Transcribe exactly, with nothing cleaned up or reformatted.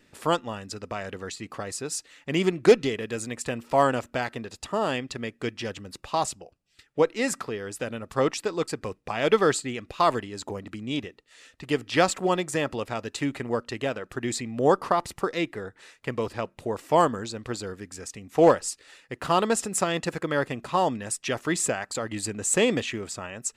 front lines of the biodiversity crisis, and even good data doesn't extend far enough back into time to make good judgments possible. What is clear is that an approach that looks at both biodiversity and poverty is going to be needed. To give just one example of how the two can work together, producing more crops per acre can both help poor farmers and preserve existing forests. Economist and Scientific American columnist Jeffrey Sachs argues in The Same issue of Science